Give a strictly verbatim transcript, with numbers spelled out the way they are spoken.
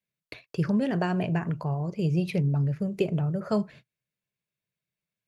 Thì không biết là ba mẹ bạn có thể di chuyển bằng cái phương tiện đó được không?